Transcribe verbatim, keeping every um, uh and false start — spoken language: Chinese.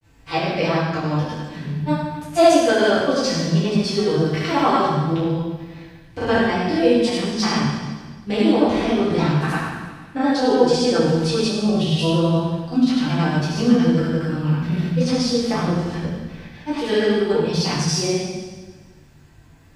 台北非常高的。那在这个过程里面，其实我看到了很多本来对于成长没有太多的想法。那时候我记得我父亲跟我说，工厂要其实因为很苛刻嘛，变成是非常的。他觉得如果你想这些